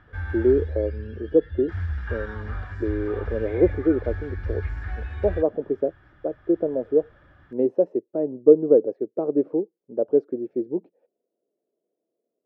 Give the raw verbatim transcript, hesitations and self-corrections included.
les euh, opter, euh, les, comment dire, refuser le tracking pour eux. Donc, je pense avoir compris ça, je suis pas totalement sûr, mais ça c'est pas une bonne nouvelle parce que par défaut, d'après ce que dit Facebook,